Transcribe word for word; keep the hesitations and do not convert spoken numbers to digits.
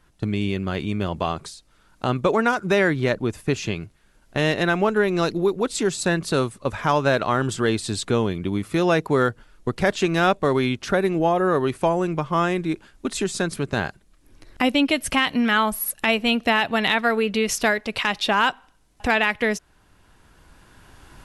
to me in my email box. Um, but we're not there yet with phishing. And, and I'm wondering, like, wh- what's your sense of, of how that arms race is going? Do we feel like we're we're catching up? Are we treading water? Are we falling behind? You, what's your sense with that? I think it's cat and mouse. I think that whenever we do start to catch up, threat actors